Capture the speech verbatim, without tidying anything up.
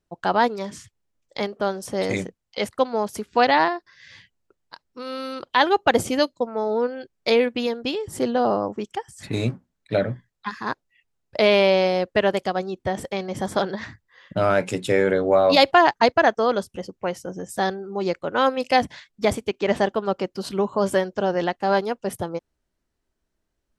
o cabañas. Entonces, Sí. es como si fuera mm, algo parecido como un Airbnb, si lo ubicas. Sí, claro. Ajá. Eh, pero de cabañitas en esa zona. Ay, qué chévere, Y wow. hay para, hay para todos los presupuestos, están muy económicas. Ya si te quieres dar como que tus lujos dentro de la cabaña, pues también.